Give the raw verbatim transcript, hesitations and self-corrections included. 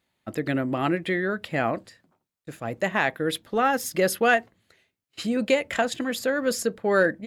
They're going to monitor your account to fight the hackers. Plus, guess what? You get customer service support.